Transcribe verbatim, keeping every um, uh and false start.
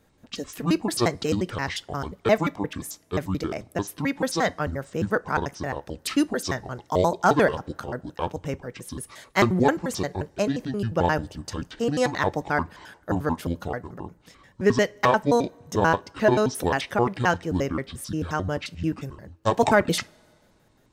to three percent daily cash on every purchase every day. That's three percent on your favorite products at Apple, two percent on all other Apple Card Apple Pay purchases, and one percent on anything you buy with your titanium Apple Card or virtual card number. Visit apple.co slash card calculator to see how much you can earn. Apple Card issue.